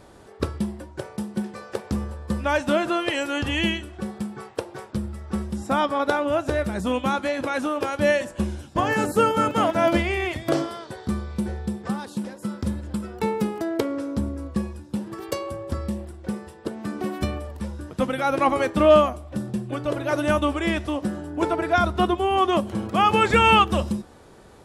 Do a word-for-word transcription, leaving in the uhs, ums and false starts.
Nós dois dormindo de... Só falta você, mais uma vez, mais uma vez. Põe a sua mão na minha. Acho que essa Muito obrigado, Nova Metrô. Muito obrigado, Leão do Brito. Muito obrigado, todo mundo. Vamos junto!